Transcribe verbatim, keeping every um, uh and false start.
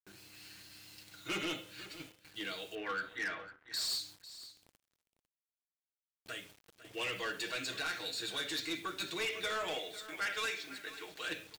you know, or, you know, like one of our defensive tackles, his wife just gave birth to twin girls. Congratulations, Mitchell, but